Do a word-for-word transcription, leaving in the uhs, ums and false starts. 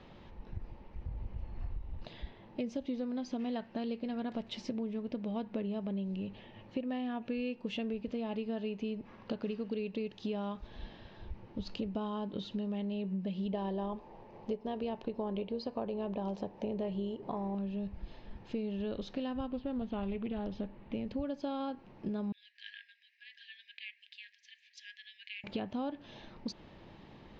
इन सब चीज़ों में ना समय लगता है, लेकिन अगर आप अच्छे से भूनोगे तो बहुत बढ़िया बनेंगे। फिर मैं यहाँ पे कोशिम्बीर की तैयारी कर रही थी। ककड़ी को ग्रेटेड किया, उसके बाद उसमें मैंने दही डाला, जितना भी आपकी क्वांटिटी उस अकॉर्डिंग आप डाल सकते हैं दही। और फिर उसके अलावा आप उसमें मसाले भी डाल सकते हैं, थोड़ा सा नमक, काला नमक, मैंने काला नमक ऐड नहीं किया था, सिर्फ सादा नमक ऐड किया था। और उस